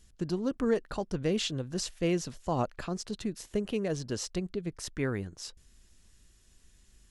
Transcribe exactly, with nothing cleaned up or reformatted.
The deliberate cultivation of this phase of thought constitutes thinking as a distinctive experience.